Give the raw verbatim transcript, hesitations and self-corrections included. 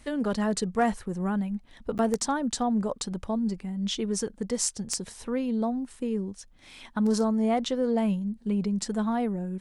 soon got out of breath with running, but by the time Tom got to the pond again, she was at the distance of three long fields, and was on the edge of the lane leading to the high road.